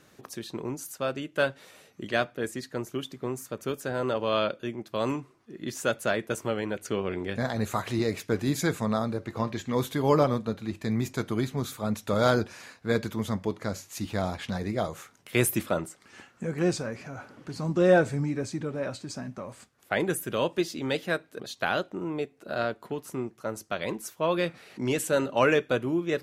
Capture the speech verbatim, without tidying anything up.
zwischen uns zwei, Dieter. Ich glaube, es ist ganz lustig, uns zwar zuzuhören, aber irgendwann ist es auch Zeit, dass wir wen zuholen. Gell? Ja, eine fachliche Expertise von einem der bekanntesten Osttirolern und natürlich den Mister Tourismus, Franz Deuerl, wertet unseren Podcast sicher schneidig auf. Grüß dich, Franz. Ja, grüß euch. Eine besondere Ehre für mich, dass ich da der Erste sein darf. Fein, dass du da bist. Ich möchte starten mit einer kurzen Transparenzfrage. Wir sind alle bei du, wir